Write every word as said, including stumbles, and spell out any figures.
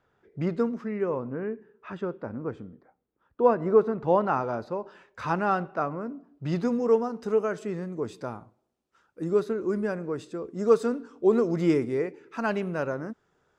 믿음 훈련을 하셨다는 것입니다. 또한 이것은 더 나아가서 가나안 땅은 믿음으로만 들어갈 수 있는 것이다. 이것을 의미하는 것이죠. 이것은 오늘 우리에게 하나님 나라는